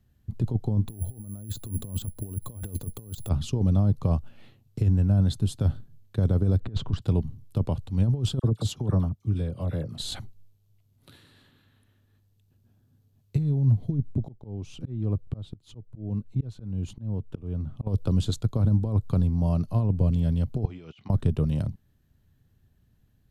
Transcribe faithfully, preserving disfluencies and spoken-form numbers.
Parlamentti kokoontuu huomenna istuntoonsa puoli kahdeltatoista Suomen aikaa. Ennen äänestystä käydään vielä keskustelu. Tapahtumia voi seurata suorana Yle Areenassa. E U:n huippukokous ei ole päässyt sopuun jäsenyysneuvottelujen aloittamisesta kahden Balkanin maan Albanian ja Pohjois-Makedonian